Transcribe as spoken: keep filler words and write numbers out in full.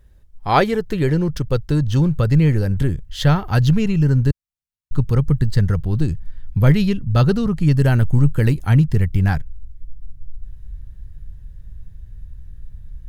ஆயிரத்து எழுநூற்று பத்து ஜூன் பதினேழு அன்று ஷா அஜ்மீரிலிருந்து புறப்பட்டுச் சென்றபோது வழியில் பகதூருக்கு எதிரான குழுக்களை அணி திரட்டினார்.